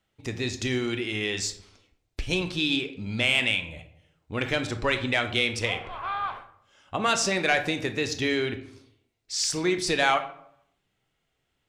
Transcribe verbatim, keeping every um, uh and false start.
that this dude is Pinky Manning when it comes to breaking down game tape. I'm not saying that I think that this dude sleeps it out